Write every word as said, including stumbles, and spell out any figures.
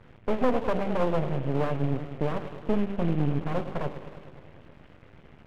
És medicament d'unes residuals industrials, químics ambientals per a